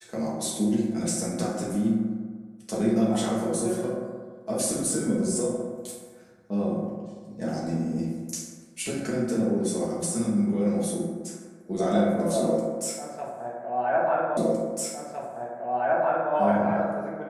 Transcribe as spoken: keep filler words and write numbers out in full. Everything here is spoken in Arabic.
كان اسطوري، انا استمتعت بيه بطريقه مش عارف اوصفها. افصل سينما بالظبط. اه يعني مش لاقي كلام تاني اقوله صراحه، بس انا من جوايا مبسوط وزعلان في نفس اه الوقت. انسب حاجه اه عيطت عليك اه انسب حاجه اه عيطت عليك اه اه عيطت فيك